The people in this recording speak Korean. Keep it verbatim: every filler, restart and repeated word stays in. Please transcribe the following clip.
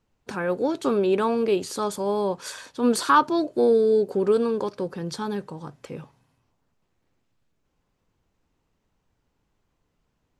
달고 좀 이런 게 있어서 좀 사보고 고르는 것도 괜찮을 것 같아요.